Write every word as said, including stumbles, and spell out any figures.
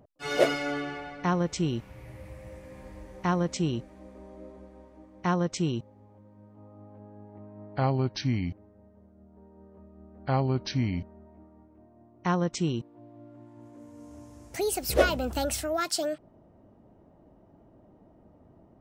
Ality, Ality, Ality, Ality, Ality, Ality. Please subscribe and thanks for watching.